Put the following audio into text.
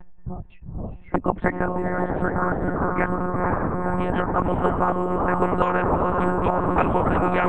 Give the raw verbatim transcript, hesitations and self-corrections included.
Tylko przekazuje się, że nie tylko do tego dole, albo tego